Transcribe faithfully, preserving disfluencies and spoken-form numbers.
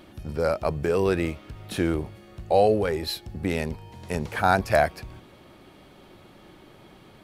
the ability to always be in, in contact